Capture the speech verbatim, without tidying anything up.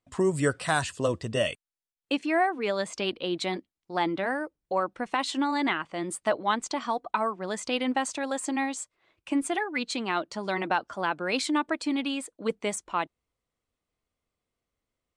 Improve your cash flow today. If you're a real estate agent, lender, or professional in Athens that wants to help our real estate investor listeners, consider reaching out to learn about collaboration opportunities with this podcast.